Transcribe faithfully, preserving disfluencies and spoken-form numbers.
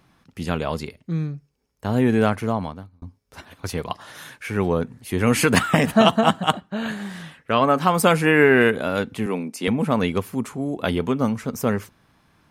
比较了解。嗯，达达乐队大家知道吗？大家不太了解吧？是我学生时代的。然后呢，他们算是呃这种节目上的一个付出啊、呃，也不能算算是